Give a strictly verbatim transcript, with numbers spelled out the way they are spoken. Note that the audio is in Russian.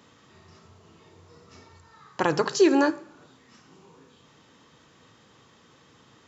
продуктивно